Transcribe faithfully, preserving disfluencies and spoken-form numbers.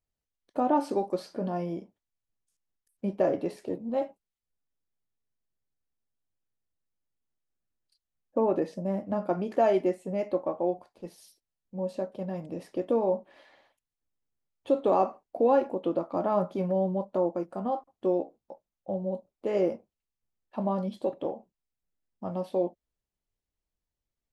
からすごく少ないみたいですけどね。そうですね。なんか「みたいですね」とかが多くて、す申し訳ないんですけど、ちょっと、あ、怖いことだから疑問を持った方がいいかなとお思って、たまに人と話そう